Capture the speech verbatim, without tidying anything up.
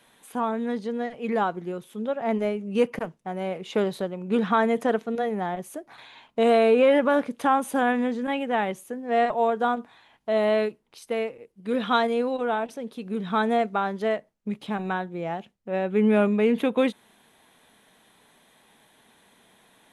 Sarnıcını illa biliyorsundur. Yani yakın. Yani şöyle söyleyeyim. Gülhane tarafından inersin. Ee, Yere Bakatan Sarnıcı'na gidersin ve oradan e, işte Gülhane'ye uğrarsın ki Gülhane bence mükemmel bir yer. Ee, bilmiyorum, benim çok hoş